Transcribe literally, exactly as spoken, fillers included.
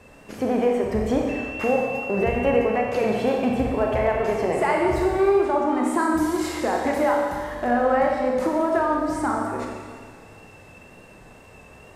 Utilisez cet outil pour vous ajouter des contacts qualifiés utiles pour votre carrière professionnelle. Salut tout le monde, aujourd'hui on est samedi, je suis à P P A. Euh, ouais, j'ai commenté un bus, c'est un peu